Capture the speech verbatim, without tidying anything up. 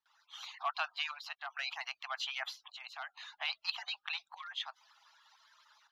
অর্থাৎ যে ওয়েবসাইটটা আমরা এখানে দেখতে পাচ্ছি অ্যাপস জেসার, এখানে ক্লিক করার সাথে